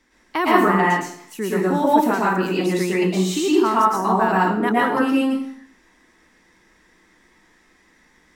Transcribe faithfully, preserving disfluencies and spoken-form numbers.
ever met through the whole photography industry, and she talks all about networking,